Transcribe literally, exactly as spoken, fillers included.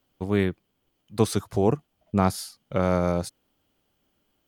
вы до сих пор нас э,